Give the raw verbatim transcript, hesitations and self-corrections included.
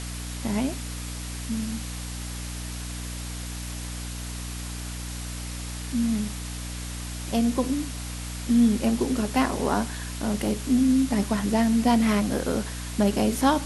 Đấy. Ừ. Ừ. Em cũng ừ, em cũng có tạo uh, uh, cái tài khoản gian gian hàng ở mấy cái shop